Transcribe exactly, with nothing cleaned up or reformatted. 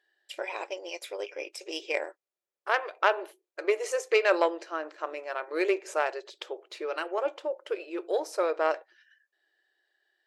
for having me. It's really great to be here. I'm, I'm, I mean, this has been a long time coming, and I'm really excited to talk to you. And I want to talk to you also about